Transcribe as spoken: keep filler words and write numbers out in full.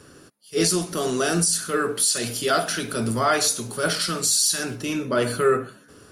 Hazelton lends her psychiatric advice to questions sent in by her